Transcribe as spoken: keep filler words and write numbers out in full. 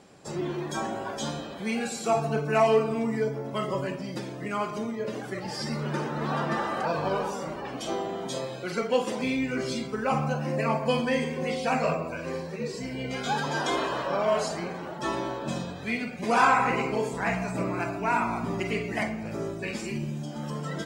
Puis une sorte de plat aux nouilles, moi j'aurais dit une andouille, félicite. Je m'offris le giblotte et embaumé l'échalote, félicite. Puis une poire et des gaufrettes selon la poire et des blettes, félicite.